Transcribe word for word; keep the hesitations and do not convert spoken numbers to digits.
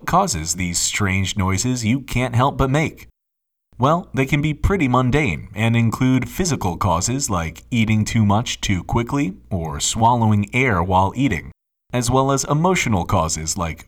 causes these strange noises you can't help but make? Well, they can be pretty mundane and include physical causes like eating too much too quickly or swallowing air while eating, as well as emotional causes like